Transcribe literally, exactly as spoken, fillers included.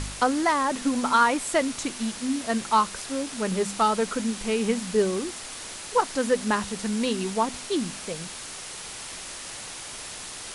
A lad whom I sent to Eton and Oxford when his father couldn't pay his bills? What does it matter to me what he thinks?